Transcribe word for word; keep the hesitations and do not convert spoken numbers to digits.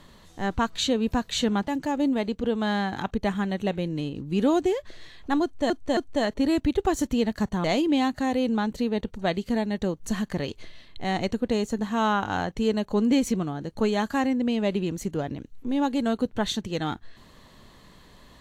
පක්ෂ විපක්ෂ මතංකාවෙන් වැඩිපුරම අපිට අහන්නට ලැබෙන්නේ විරෝධය. නමුත් තිරේ පිටුපස තියෙන කතාවයි මේ ආකාරයෙන් മന്ത്രി වැටුපු වැඩි කරන්නට උත්සාහ කරේ. එතකොට ඒ සඳහා තියෙන කොන්දේසි මොනවද? කොයි ආකාරයෙන්ද මේ වැඩිවීම සිදුවන්නේ? මේ වගේ නොයෙකුත් ප්‍රශ්න තියෙනවා.